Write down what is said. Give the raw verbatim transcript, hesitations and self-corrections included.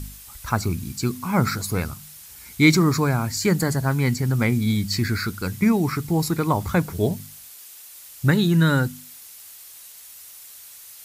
他就已经二十岁了。也就是说呀，现在在他面前的梅姨其实是个六十多岁的老太婆。梅姨呢